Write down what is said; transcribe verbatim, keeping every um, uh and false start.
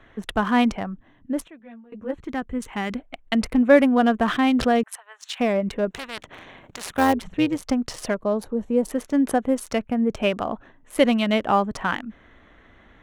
behind him, Mister Grimwig lifted up his head, and converting one of the hind legs of his chair into a pivot, described three distinct circles with the assistance of his stick and the table, sitting in it all the time.